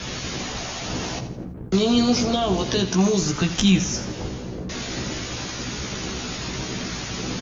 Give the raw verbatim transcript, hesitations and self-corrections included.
Мне не нужна вот эта музыка, кис.